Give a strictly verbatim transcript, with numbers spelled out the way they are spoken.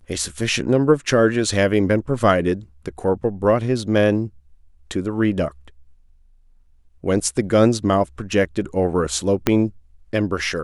A sufficient number of charges having been provided, the corporal brought his men to the reduct, whence the gun's mouth projected over a sloping embrasure.